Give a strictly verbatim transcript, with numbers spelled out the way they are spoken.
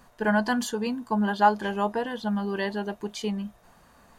però no tan sovint com les altres òperes de maduresa de Puccini.